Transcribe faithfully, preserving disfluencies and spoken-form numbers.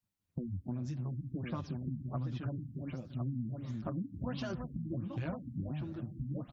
Und dann sieht man nur schwarze, aber ich kann nicht.